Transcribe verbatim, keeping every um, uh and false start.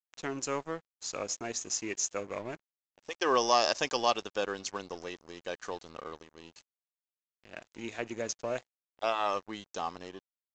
turns over, so it's nice to see it's still going. I think there were a lot. I think a lot of the veterans were in the late league. I curled in the early league. Yeah. Did you, how'd you guys play? Uh, we dominated.